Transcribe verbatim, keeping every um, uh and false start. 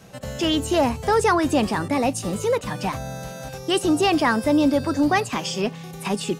这一切都将为舰长带来全新的挑战，也请舰长在面对不同关卡时采取